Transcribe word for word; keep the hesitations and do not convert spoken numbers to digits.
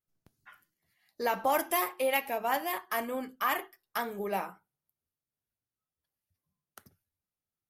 La porta era acabada en un arc angular.